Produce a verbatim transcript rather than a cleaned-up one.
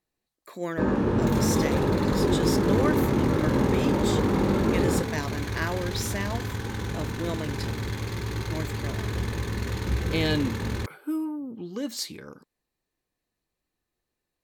corner of the state. It's just north of Myrtle Beach. It is about an hour south of Wilmington, North Carolina. And who lives here?